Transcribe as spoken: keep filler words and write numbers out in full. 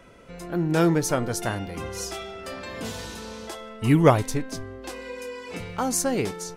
and no misunderstandings. You write it, I'll say it.